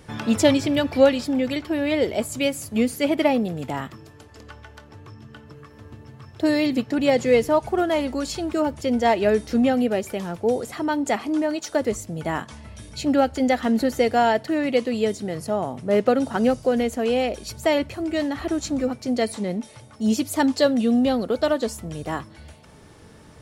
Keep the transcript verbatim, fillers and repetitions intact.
이천이십년 구월 이십육일 토요일 에스비에스 뉴스 헤드라인입니다. 토요일 빅토리아주에서 코로나십구 신규 확진자 열두 명이 발생하고 사망자 한 명이 추가됐습니다. 신규 확진자 감소세가 토요일에도 이어지면서 멜버른 광역권에서의 십사일 평균 하루 신규 확진자 수는 이십삼 점 육 명으로 떨어졌습니다.